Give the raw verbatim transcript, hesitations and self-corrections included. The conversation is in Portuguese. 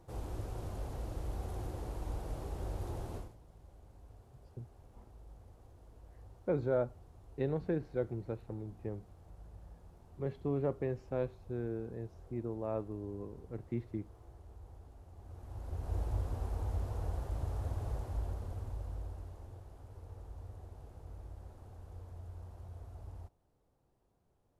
Mas já, eu não sei se já começaste há muito tempo, mas tu já pensaste em seguir o lado artístico?